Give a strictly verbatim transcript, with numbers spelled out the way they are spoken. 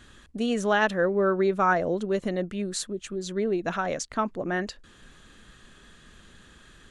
These latter were reviled with an abuse which was really the highest compliment.